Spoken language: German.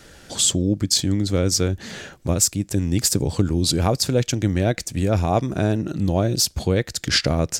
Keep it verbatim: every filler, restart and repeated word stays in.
so, beziehungsweise was geht denn nächste Woche los? Ihr habt es vielleicht schon gemerkt, wir haben ein neues Projekt gestartet.